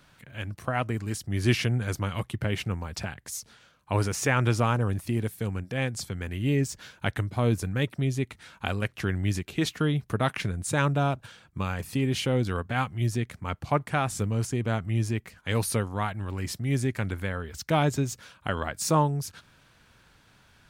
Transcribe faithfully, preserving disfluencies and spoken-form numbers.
and proudly list musician as my occupation on my tax. I was a sound designer in theatre, film and dance for many years. I compose and make music. I lecture in music history, production and sound art. My theatre shows are about music. My podcasts are mostly about music. I also write and release music under various guises. I write songs.